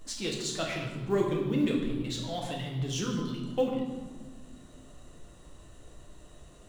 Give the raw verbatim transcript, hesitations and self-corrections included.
Bastiat's discussion of the broken windowpane is often and deservedly quoted.